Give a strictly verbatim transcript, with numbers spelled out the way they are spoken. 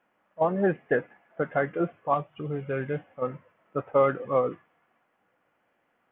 On his death, the titles passed to his eldest son, the third Earl.